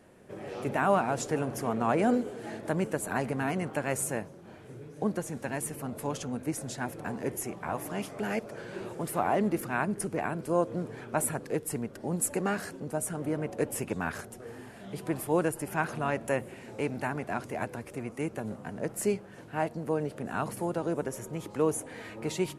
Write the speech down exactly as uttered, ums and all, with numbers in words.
die Dauerausstellung zu erneuern, damit das Allgemeininteresse und das Interesse von Forschung und Wissenschaft an Ötzi aufrecht bleibt und vor allem die Fragen zu beantworten, was hat Ötzi mit uns gemacht und was haben wir mit Ötzi gemacht. Ich bin froh, dass die Fachleute eben damit auch die Attraktivität an, an Ötzi halten wollen. Ich bin auch froh darüber, dass es nicht bloß Geschichten